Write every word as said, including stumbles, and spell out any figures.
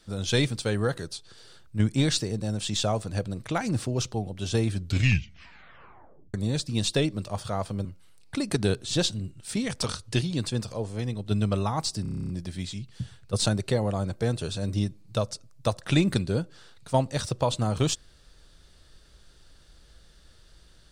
Een zeven twee record. Nu eerste in de N F C South en hebben een kleine voorsprong op de zeven drie. Die een statement afgaven met klikkende zesenveertig drieëntwintig overwinning op de nummer laatste in de divisie. Dat zijn de Carolina Panthers. En die, dat, dat klinkende kwam echter pas naar rust.